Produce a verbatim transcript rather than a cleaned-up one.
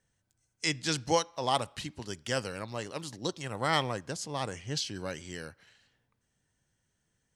it just brought a lot of people together. And I'm like, I'm just looking around like, that's a lot of history right here.